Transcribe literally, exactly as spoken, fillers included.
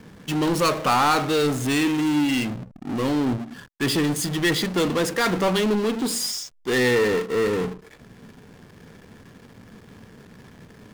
de mãos atadas, ele não deixa a gente se divertir tanto. Mas, cara, tava indo muitos... É, é,